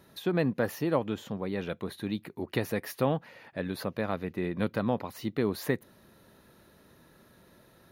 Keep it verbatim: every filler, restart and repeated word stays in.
Semaine passée, lors de son voyage apostolique au Kazakhstan, le Saint-Père avait notamment participé au sept